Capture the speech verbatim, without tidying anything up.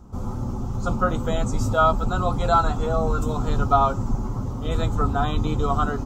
some pretty fancy stuff, and then we'll get on a hill and we'll hit about anything from ninety to one hundred